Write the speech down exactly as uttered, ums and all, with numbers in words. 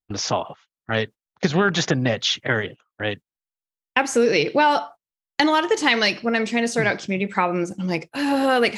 to solve, right? Because we're just a niche area, right? Absolutely. Well, and a lot of the time, like when I'm trying to sort out community problems, I'm like, oh, like